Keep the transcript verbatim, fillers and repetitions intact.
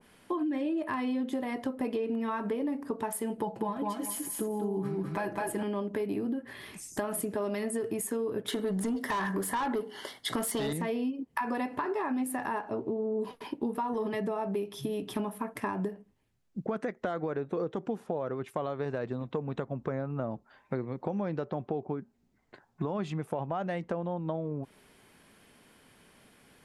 Formei, aí eu direto eu peguei minha O A B, né? Porque eu passei um pouco antes do fazendo o nono período. Então, assim, pelo menos eu, isso eu tive o desencargo, sabe? De consciência. Sim. Aí agora é pagar mas, a, o, o valor, né, da O A B, que, que é uma facada. Quanto é que tá agora? Eu tô, eu tô por fora, vou te falar a verdade. Eu não tô muito acompanhando, não. Como eu ainda tô um pouco longe de me formar, né? Então não. não...